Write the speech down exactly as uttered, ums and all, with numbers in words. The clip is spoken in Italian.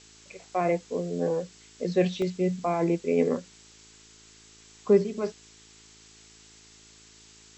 che fare con esorcismi rituali prima. Così pos